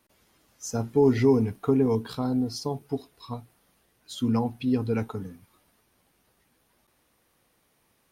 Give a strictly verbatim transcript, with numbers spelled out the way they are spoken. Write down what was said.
Sa peau jaune collée au crâne s'empourpra sous l'empire de la colère.